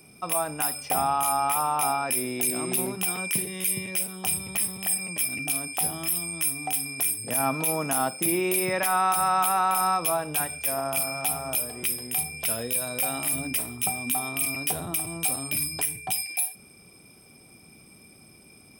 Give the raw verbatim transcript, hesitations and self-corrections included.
वनचारी Yamuna Tirah वनचारी Yamuna Tirah वनचारी Jai Radha Madhav